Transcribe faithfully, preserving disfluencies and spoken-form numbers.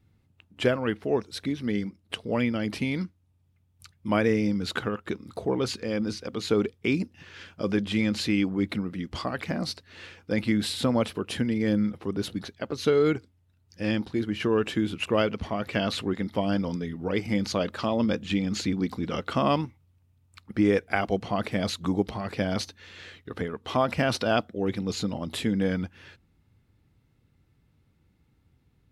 January fourth, excuse me, twenty nineteen. My name is Kirk Corliss, and this is episode eight of the G N C Week in Review podcast. Thank you so much for tuning in for this week's episode. And please be sure to subscribe to podcasts where you can find on the right-hand side column at G N C weekly dot com, be it Apple Podcasts, Google Podcast, your favorite podcast app, or you can listen on TuneIn,